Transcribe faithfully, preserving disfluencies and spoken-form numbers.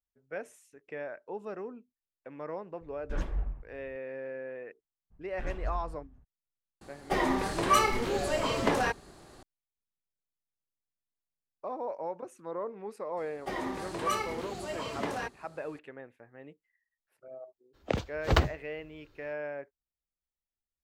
بس كاوفرول مروان بابلو ادم آه... ليه اغاني اعظم، فاهم؟ اه اه بس مروان موسى اه يعني مروان موسى يتحب يتحب قوي كمان، فاهماني؟ ف ك- كاغاني ك